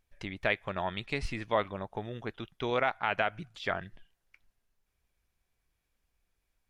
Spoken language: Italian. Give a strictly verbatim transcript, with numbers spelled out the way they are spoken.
Le attività economiche si svolgono comunque tuttora ad Abidjan.